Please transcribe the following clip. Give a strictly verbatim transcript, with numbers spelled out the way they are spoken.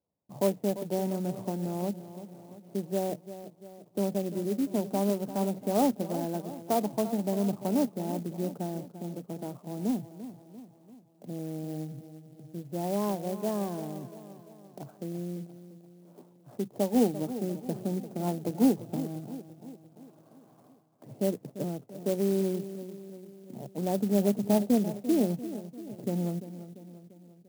חושך בין המכונות, שזה, זאת אומרת, אני ביליתי שם כמה וכמה שעות, אבל על הרצפה בחושך בין המכונות, זה היה בדיוק ה-עשרים דקות האחרונות. וזה היה הרגע הכי, הכי צרוב, הכי הכי מצרב בגוף. קשה לי, אולי בגלל זה כתבתי על השיר, כי אני